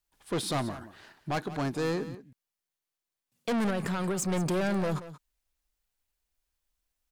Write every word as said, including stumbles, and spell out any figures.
For summer, Michael Puente. Illinois Congressman Darren Lo